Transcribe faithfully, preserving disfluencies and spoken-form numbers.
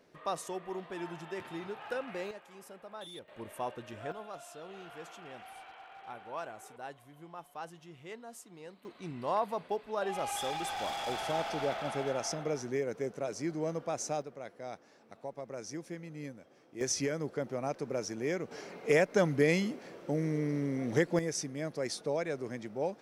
Passou por um período de declínio também aqui em Santa Maria, por falta de renovação e investimentos. Agora, a cidade vive uma fase de renascimento e nova popularização do esporte. O fato de a Confederação Brasileira ter trazido o ano passado para cá a Copa Brasil Feminina e esse ano o Campeonato Brasileiro é também um reconhecimento à história do handebol.